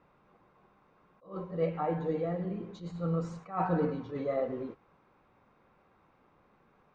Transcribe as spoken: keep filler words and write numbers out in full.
Oltre ai gioielli ci sono scatole di gioielli.